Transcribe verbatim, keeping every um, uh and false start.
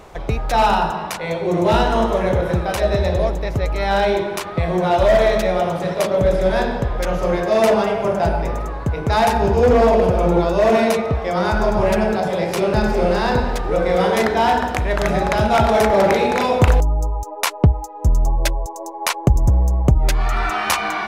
Artistas eh, urbanos con representantes del deporte, sé que hay eh, jugadores de baloncesto profesional, pero sobre todo lo más importante, está el futuro, nuestros jugadores que van a componer nuestra selección nacional, los que van a estar representando a Puerto Rico.